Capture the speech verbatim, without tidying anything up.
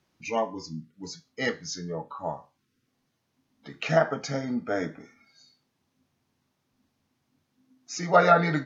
drunk with some, with some infants in your car, decapitating babies. See why y'all need to